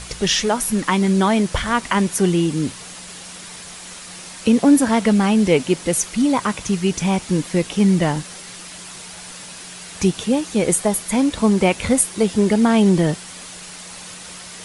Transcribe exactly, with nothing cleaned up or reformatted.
beschlossen, einen neuen Park anzulegen. In unserer Gemeinde gibt es viele Aktivitäten für Kinder. Die Kirche ist das Zentrum der christlichen Gemeinde.